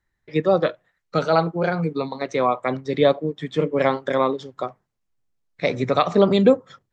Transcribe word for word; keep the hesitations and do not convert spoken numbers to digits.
gitu agak bakalan kurang gitu loh, mengecewakan. Jadi aku jujur kurang terlalu suka kayak gitu. Kalau film Indo